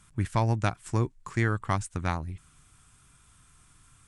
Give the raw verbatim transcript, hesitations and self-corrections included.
We followed that float clear across the valley.